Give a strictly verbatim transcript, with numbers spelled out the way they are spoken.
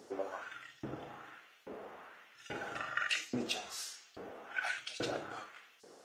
Give me chance. I need a job.